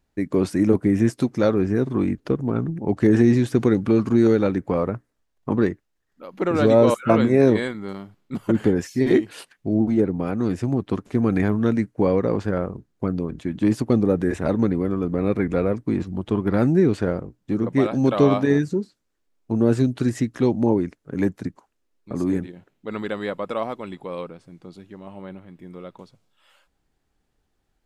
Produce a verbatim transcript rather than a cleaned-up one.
Y, cos- y lo que dices tú, claro, ese ruido, hermano. ¿O qué se dice usted, por ejemplo, el ruido de la licuadora? Hombre, No, pero la eso da, licuadora da lo miedo. entiendo. Uy, pero es que, Sí. uy, hermano, ese motor que maneja una licuadora, o sea, cuando yo, yo he visto cuando las desarman y bueno, las van a arreglar algo y es un motor grande, o sea, yo creo Pero que un palas motor de trabaja. esos, uno hace un triciclo móvil, eléctrico, a En lo bien. serio. Bueno, mira, mi papá trabaja con licuadoras, entonces yo más o menos entiendo la cosa.